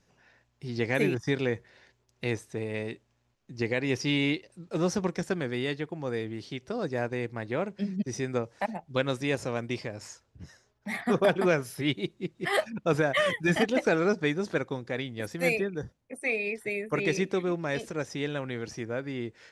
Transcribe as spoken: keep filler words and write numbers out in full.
Y llegar y Sí, decirle, este, llegar y así, no sé por qué hasta me veía yo como de viejito, ya de mayor, ujú, diciendo, ajá. buenos días, sabandijas, o algo así. O sea, decirles a los pedidos, pero con cariño, ¿sí me Sí, entiendes? sí, sí, Porque sí sí. tuve un Y maestro así en la universidad y